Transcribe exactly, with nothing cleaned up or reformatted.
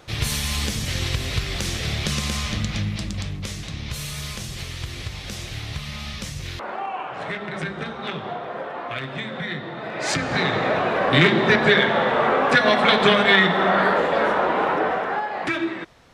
Representando a equipe C T e T T, Teófilo Otoni.